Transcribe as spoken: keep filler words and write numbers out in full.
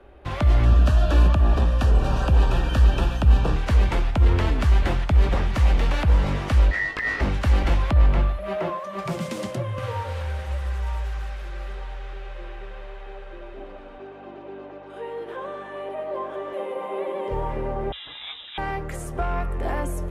Spark that's